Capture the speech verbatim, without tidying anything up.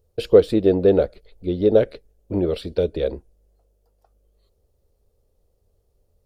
Beharrezkoak ziren denak, gehienak, unibertsitatean.